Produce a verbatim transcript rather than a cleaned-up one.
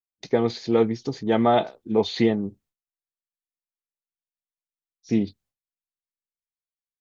que no sé si lo has visto, se llama Los cien. Sí,